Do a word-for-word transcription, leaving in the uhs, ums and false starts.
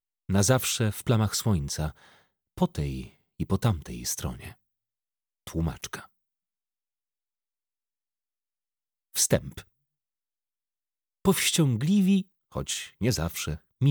na zawsze w plamach słońca, po tej i po tamtej stronie. Tłumaczka. Wstęp. Powściągliwi, choć nie zawsze,